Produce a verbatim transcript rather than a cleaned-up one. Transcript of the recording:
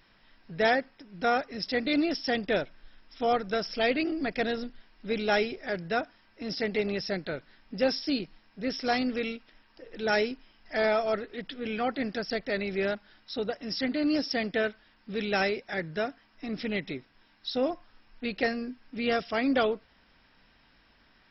that the instantaneous center for the sliding mechanism will lie at the instantaneous center. Just see, this line will lie uh, or it will not intersect anywhere, so the instantaneous center will lie at the infinitive. So we can we have find out